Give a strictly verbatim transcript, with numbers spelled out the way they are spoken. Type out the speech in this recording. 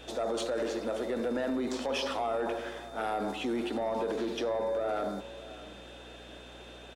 Established fairly significant, and then we pushed hard. Um, Hughie came on, did a good job. Um,